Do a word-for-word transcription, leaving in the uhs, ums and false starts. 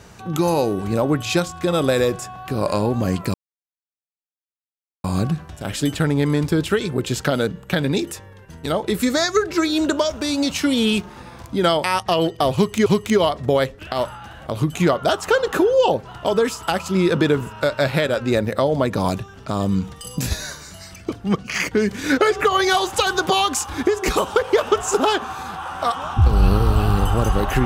go. You know, we're just gonna let it go. Oh my God. It's actually turning him into a tree, which is kind of kind of neat. You know, if you've ever dreamed about being a tree, you know, I'll, I'll, I'll hook you hook you up, boy. I'll, I'll hook you up. That's kind of cool. Oh, there's actually a bit of a, a head at the end here. Oh my God. Um, oh my God. It's going outside the box. It's going outside. Uh, uh, what have I created?